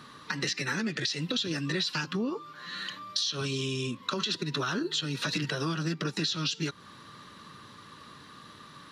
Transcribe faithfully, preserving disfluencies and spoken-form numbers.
Antes que nada me presento, soy Andrés Fatuo, soy coach espiritual, soy facilitador de procesos bio